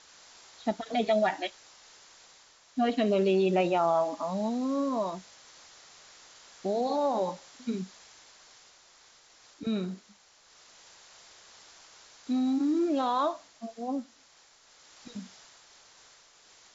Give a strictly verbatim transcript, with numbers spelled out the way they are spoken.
เฉพาะในจังหวัดไหมแค่ชลบุรีระยองอ๋อโอ้อืมอืมอืมเหรอโอ้อืม